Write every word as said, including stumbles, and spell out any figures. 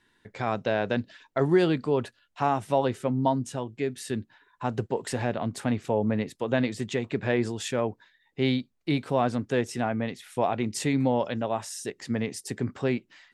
card there. Then a really good half volley from Montel Gibson had the Bucks ahead on twenty-four minutes, but then it was the Jacob Hazel show. He equalised on thirty-nine minutes before adding two more in the last six minutes to complete